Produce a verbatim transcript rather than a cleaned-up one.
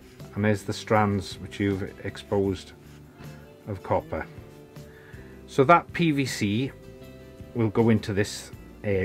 and there's the strands which you've exposed of copper. So that P V C will go into this